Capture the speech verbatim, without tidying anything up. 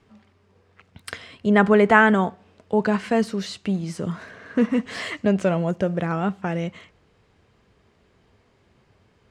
In napoletano o caffè sospiso. Non sono molto brava a fare